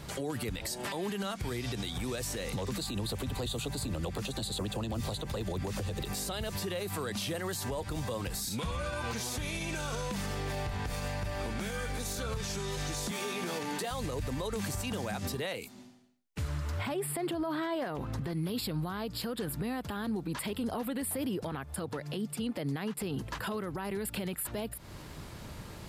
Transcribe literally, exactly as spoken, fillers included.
or gimmicks. Owned and operated in the U S A. Moto Casino is a free-to-play social casino. No purchase necessary. twenty-one plus to play. Void where prohibited. Sign up today for a generous welcome bonus. Moto Casino. American Social Casino. Download the Moto Casino app today. Hey Central Ohio! The nationwide Children's Marathon will be taking over the city on October eighteenth and nineteenth. Coda riders can expect